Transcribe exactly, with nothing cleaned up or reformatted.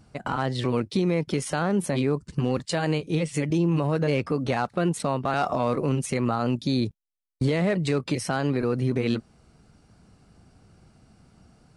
आज रुड़की में किसान संयुक्त मोर्चा ने एसडीएम महोदय को ज्ञापन सौंपा और उनसे मांग की, यह जो किसान विरोधी बिल